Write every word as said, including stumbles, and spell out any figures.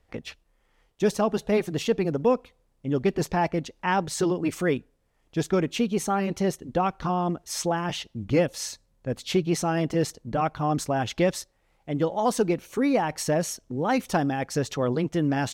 package. Just help us pay for the shipping of the book, and you'll get this package absolutely free. Just go to cheekyscientist.com slash gifts. That's cheekyscientist.com slash gifts. And you'll also get free access, lifetime access to our LinkedIn Master